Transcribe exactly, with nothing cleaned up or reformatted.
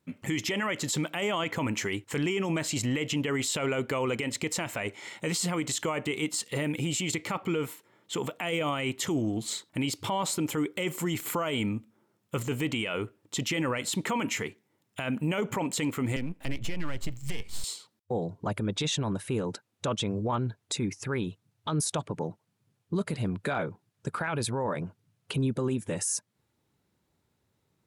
who's generated some A I commentary for Lionel Messi's legendary solo goal against Getafe. And this is how he described it. It's um, he's used a couple of sort of A I tools, and he's passed them through every frame of the video to generate some commentary. Um, no prompting from him, and it generated this. All like a magician on the field, dodging one, two, three, unstoppable. Look at him go. The crowd is roaring. Can you believe this?